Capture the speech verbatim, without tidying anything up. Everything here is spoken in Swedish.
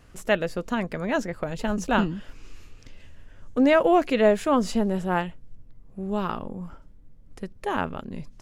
Istället så tankar man ganska skön känsla. Mm. Och när jag åker därifrån så känner jag så här, wow, det där var nytt.